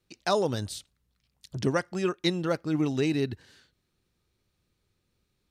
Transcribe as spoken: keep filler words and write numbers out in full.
elements directly or indirectly related